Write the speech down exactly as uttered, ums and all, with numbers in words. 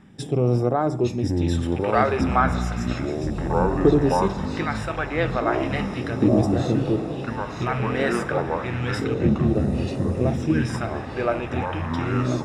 Nuestros rasgos mestizos culturales más esenciales, puedo decir que la samba lleva la genética de nuestra gente, la mezcla de nuestra cultura, la fuerza de la negritud que